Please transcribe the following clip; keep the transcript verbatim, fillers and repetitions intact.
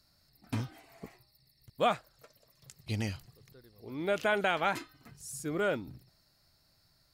வா. என்னையா? உன்னதாண்டா வா. சிம்ரன்